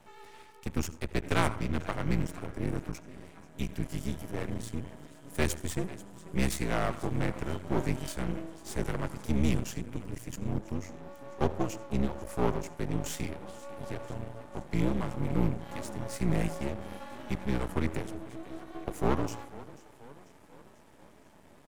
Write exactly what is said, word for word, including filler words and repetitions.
και τους επετράπει να παραμείνουν στην πατρίδα τους, η τουρκική κυβέρνηση θέσπισε μια σειρά από μέτρα που οδήγησαν σε δραματική μείωση του πληθυσμού τους, όπως είναι ο φόρος περιουσίας, για τον οποίο μας μιλούν και στην συνέχεια οι πληροφορητές μας. Ο φόρος